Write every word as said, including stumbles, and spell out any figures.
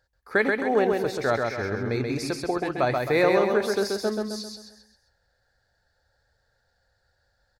Critical infrastructure may be supported by failover systems,